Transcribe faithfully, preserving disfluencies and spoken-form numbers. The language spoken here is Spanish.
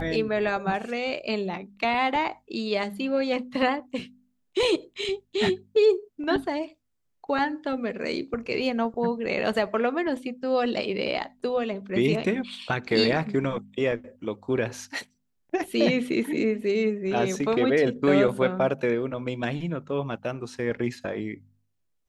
y me lo amarré en la cara y así voy a estar. Y no sabes cuánto me reí porque dije, no puedo creer. O sea, por lo menos sí tuvo la idea, tuvo la impresión. ¿Viste? Para que veas que Y uno veía locuras. sí, sí, sí, sí, sí, Así fue que muy ve, el tuyo fue chistoso. parte de uno. Me imagino todos matándose de risa y